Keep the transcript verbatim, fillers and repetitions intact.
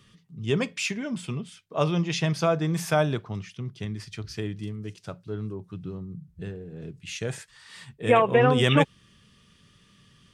Yemek pişiriyor musunuz? Az önce Şemsa Deniz Sel'le konuştum. Kendisi çok sevdiğim ve kitaplarında okuduğum e, bir şef. E, Ya ben onu yemek çok